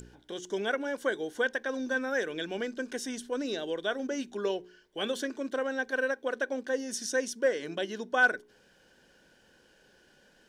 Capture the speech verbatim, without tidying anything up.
Entonces, con arma de fuego fue atacado un ganadero en el momento en que se disponía a abordar un vehículo cuando se encontraba en la carrera cuarta con calle dieciséis B en Valledupar.